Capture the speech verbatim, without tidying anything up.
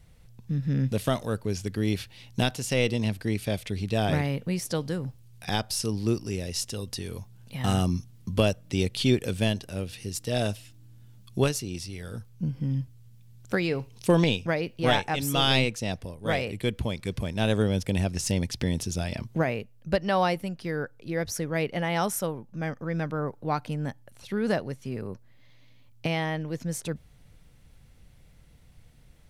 Mm-hmm. The front work was the grief. Not to say I didn't have grief after he died. Right. We still do. Absolutely, I still do. Yeah. Um, but the acute event of his death was easier. Mm-hmm. For you. For me. Right. Yeah, right. Absolutely. In my example. Right. right. Good point. Good point. Not everyone's going to have the same experience as I am. Right. But no, I think you're you're absolutely right. And I also me- remember walking the, through that with you and with Mister